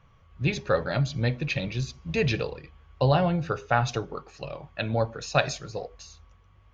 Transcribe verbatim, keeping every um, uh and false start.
These programs make the changes digitally, allowing for faster workflow and more precise results.